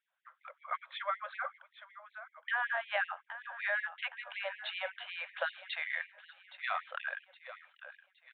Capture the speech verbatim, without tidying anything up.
Uh, two hours out? You were two hours out? Uh, yeah. So we're technically in G M T plus two. Yeah. So,